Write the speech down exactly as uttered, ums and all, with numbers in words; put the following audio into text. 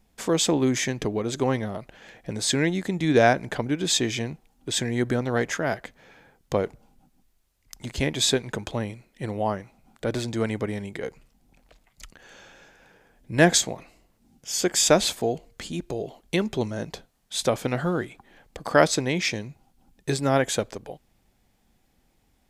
for a solution to what is going on. And the sooner you can do that and come to a decision, the sooner you'll be on the right track. But you can't just sit and complain and whine. That doesn't do anybody any good. Next one. Successful people implement stuff in a hurry. Procrastination is not acceptable.